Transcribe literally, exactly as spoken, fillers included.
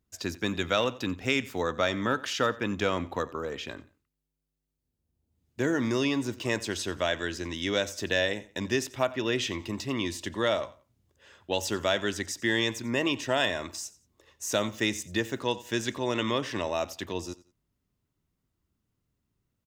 has been developed and paid for by Merck Sharp and Dohme Corporation. There are millions of cancer survivors in the U S today, and this population continues to grow. While survivors experience many triumphs, some face difficult physical and emotional obstacles